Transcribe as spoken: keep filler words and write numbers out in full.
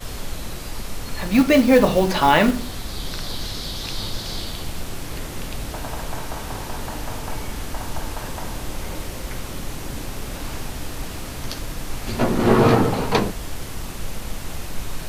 Have you been here the whole time?